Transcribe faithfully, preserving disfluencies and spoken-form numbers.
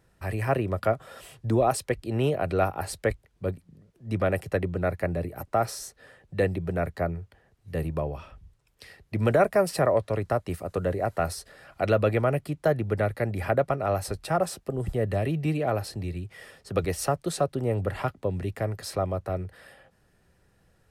hari-hari. Maka dua aspek ini adalah aspek bagi, di mana kita dibenarkan dari atas dan dibenarkan dari bawah. Dibenarkan secara otoritatif atau dari atas adalah bagaimana kita dibenarkan di hadapan Allah secara sepenuhnya dari diri Allah sendiri sebagai satu-satunya yang berhak memberikan keselamatan